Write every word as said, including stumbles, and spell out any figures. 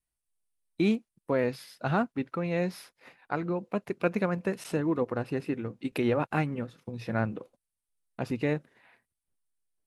Y pues, ajá, Bitcoin es algo prácti- prácticamente seguro, por así decirlo, y que lleva años funcionando. Así que